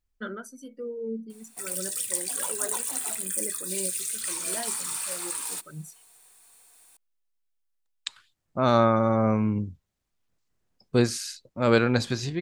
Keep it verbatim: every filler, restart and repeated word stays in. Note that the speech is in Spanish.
No, no sé si tú tienes como alguna preferencia. Igual esa gente le pone queso panela y con eso yo creo que con eso. Am, pues, a ver, en específico.